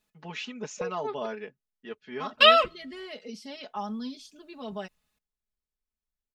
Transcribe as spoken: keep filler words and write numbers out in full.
boşayım da sen al bari yapıyor. Ha, öyle de şey anlayışlı bir baba.